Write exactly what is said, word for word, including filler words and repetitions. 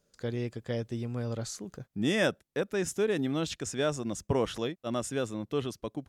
Скорее, какая-то e-mail рассылка? Нет, эта история немножечко связана с прошлой. Она связана тоже с покупкой